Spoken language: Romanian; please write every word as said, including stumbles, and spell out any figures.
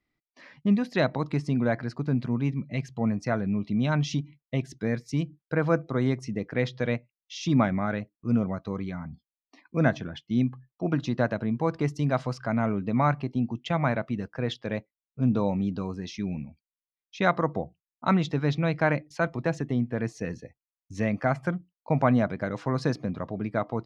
Industria podcastingului a crescut într-un ritm exponențial în ultimii ani și experții prevăd proiecții de creștere și mai mare în următorii ani. În același timp, publicitatea prin podcasting a fost canalul de marketing cu cea mai rapidă creștere în două mii douăzeci și unu. Și apropo, am niște vești noi care s-ar putea să te intereseze. Zencastr, compania pe care o folosesc pentru a publica